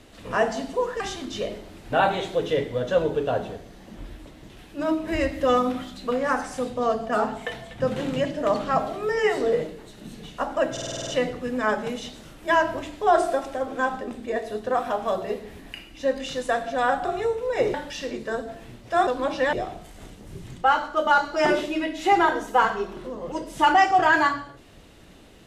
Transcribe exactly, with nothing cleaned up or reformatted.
A dziewucha się gdzie? Na wieś pociekły, a czemu pytacie? No pytam, bo jak sobota, to by mnie trochę umyły. A pociekły na wieś, jakoś postaw tam na tym piecu trochę wody, żeby się zagrzała, to mnie umyję. Jak przyjdę, to może ja. Babko, babko, ja już nie wytrzymam z wami. Od samego rana